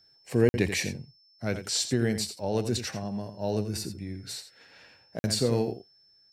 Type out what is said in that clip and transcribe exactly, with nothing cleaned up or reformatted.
for addiction. I'd experienced all of this trauma, all of this abuse. And so